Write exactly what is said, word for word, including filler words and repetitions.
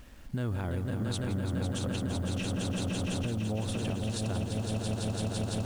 No, Harry, there must be no more such no more such understanding.